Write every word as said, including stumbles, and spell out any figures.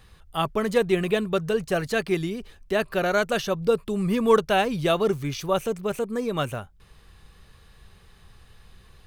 आपण ज्या देणग्यांबद्दल चर्चा केली त्या कराराचा शब्द तुम्ही मोडताय यावर विश्वासच बसत नाहीये माझा.